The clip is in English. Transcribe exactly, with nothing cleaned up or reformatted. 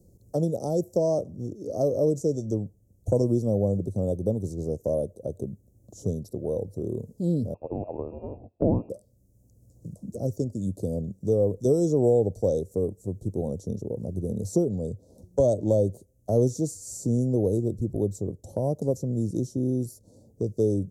I mean, I thought, I, I would say that the part of the reason I wanted to become an academic is because I thought I, I could change the world through. Mm. I think that you can. There are, there is a role to play for, for people who want to change the world in academia, certainly. But, like, I was just seeing the way that people would sort of talk about some of these issues that they